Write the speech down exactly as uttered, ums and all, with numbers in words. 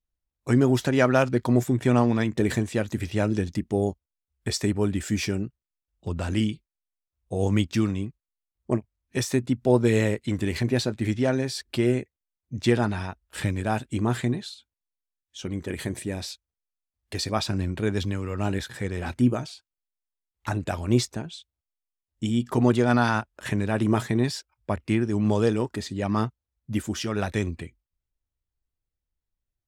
Hoy me gustaría hablar de cómo funciona una inteligencia artificial del tipo Stable Diffusion o DALL-E o Midjourney. Bueno, este tipo de inteligencias artificiales que llegan a generar imágenes, son inteligencias que se basan en redes neuronales generativas, antagonistas, y cómo llegan a generar imágenes a partir de un modelo que se llama difusión latente.